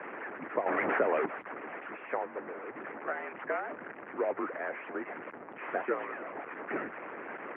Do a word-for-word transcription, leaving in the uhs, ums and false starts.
Following fellow, Sean Malloy, Ryan Scott, Robert Ashley, Sean